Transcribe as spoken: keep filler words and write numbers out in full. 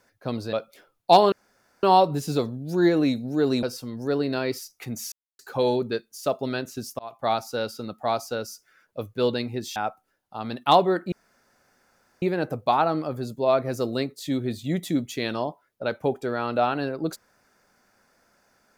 comes in. But all in all, this is a really, really, some really nice concise code that supplements his thought process and the process of building his app. Um, and Albert, even at the bottom of his blog, has a link to his YouTube channel that I poked around on, and it looks